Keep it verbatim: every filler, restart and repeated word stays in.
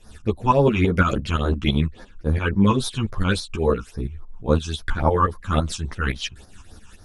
The quality about John Dean that had most impressed Dorothy was his power of concentration.